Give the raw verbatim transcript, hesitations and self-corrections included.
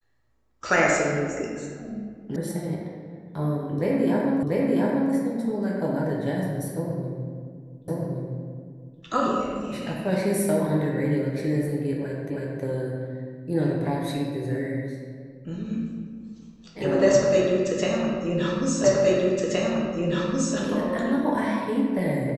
classic musics. Percent. Um, lately I've been lately I've been listening to like a lot of Jasmine Sullivan. Sullivan. Oh yeah, yeah. I feel like she's so underrated. Like she doesn't get like the, like the, you know, the props she deserves. Mm-hmm. Yeah, but that's what they do to talent, you know. That's what they do to talent, you know. So yeah, I know. I hate that.